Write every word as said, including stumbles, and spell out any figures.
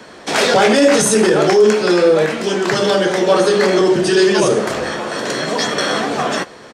Пометьте себе, будет э, под вами колбарзыком группы телевизора.